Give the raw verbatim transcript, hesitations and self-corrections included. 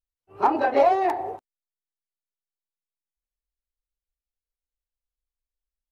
हम गधे हैं।